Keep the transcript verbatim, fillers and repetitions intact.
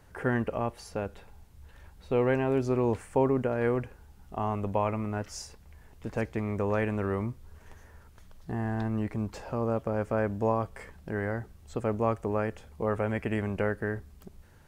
current offset. So right now there's a little photodiode on the bottom, and that's detecting the light in the room. And you can tell that by if I block, there we are. So if I block the light, or if I make it even darker,